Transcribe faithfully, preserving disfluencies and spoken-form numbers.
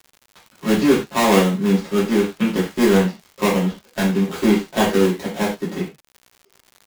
Reduced power means reduced interference current and increased battery capacity.